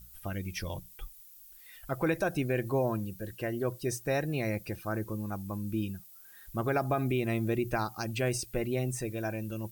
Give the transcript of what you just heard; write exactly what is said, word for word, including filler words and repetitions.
fare diciotto. A quell'età ti vergogni perché agli occhi esterni hai a che fare con una bambina, ma quella bambina in verità ha già esperienze che la rendono